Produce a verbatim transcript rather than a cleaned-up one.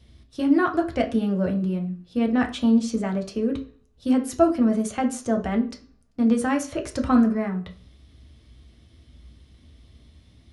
He had not looked at the Anglo-Indian, he had not changed his attitude, he had spoken with his head still bent, and his eyes fixed upon the ground.